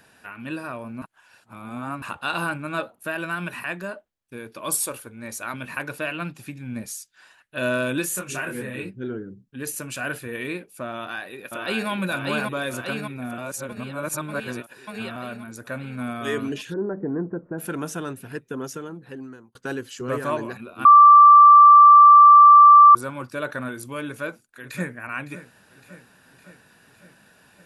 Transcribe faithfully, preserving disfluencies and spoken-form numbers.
اعملها، او ان انا آه، احققها، ان انا فعلا اعمل حاجه ت- تاثر في الناس، اعمل حاجه فعلا تفيد الناس. آه لسه مش حلو عارف هي جدا، ايه. حلو جدا. لسه مش عارف هي ايه. ف... فاي نوع من الانواع بقى، اذا كان آه، مثلا ان انا رسم، آه، اذا كان طيب آه، مش حلمك ان انت تسافر مثلا في حتة، مثلا حلم مختلف ده شوية عن اللي طبعا. احنا؟ لا، زي ما قلت لك، انا الاسبوع اللي فات كان عندي